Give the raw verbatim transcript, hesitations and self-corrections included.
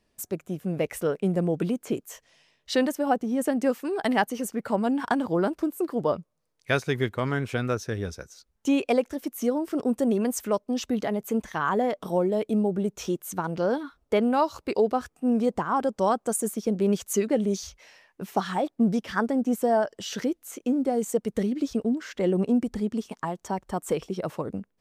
Perspektivenwechsel in der Mobilität. Schön, dass wir heute hier sein dürfen. Ein herzliches Willkommen an Roland Punzengruber. Herzlich willkommen, schön, dass ihr hier seid. Die Elektrifizierung von Unternehmensflotten spielt eine zentrale Rolle im Mobilitätswandel. Dennoch beobachten wir da oder dort, dass sie sich ein wenig zögerlich verhalten. Wie kann denn dieser Schritt in dieser betrieblichen Umstellung, im betrieblichen Alltag tatsächlich erfolgen?